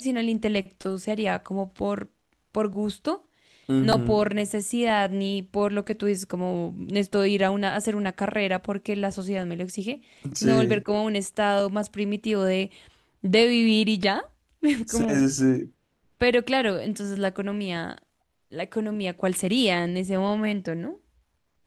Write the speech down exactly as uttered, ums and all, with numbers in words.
sino el intelecto se haría como por, por gusto, no Ujú. por necesidad ni por lo que tú dices, como necesito ir a una, a hacer una carrera porque la sociedad me lo exige, sino volver Sí, como a un estado más primitivo de, de vivir y ya. sí, Como, sí, sí. pero claro, entonces la economía, la economía, ¿cuál sería en ese momento, no?